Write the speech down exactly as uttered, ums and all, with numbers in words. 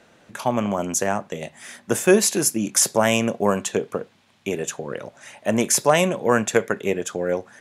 common ones out there. The first is the explain or interpret editorial. And the explain or interpret editorial